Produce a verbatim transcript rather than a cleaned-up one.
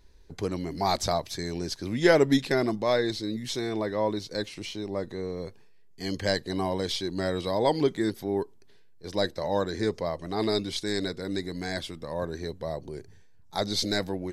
put them in my top ten list because we got to be kind of biased. And you saying like all this extra shit like uh, impact and all that shit matters. All I'm looking for is like the art of hip hop, and I understand that that nigga mastered the art of hip hop, but I just never would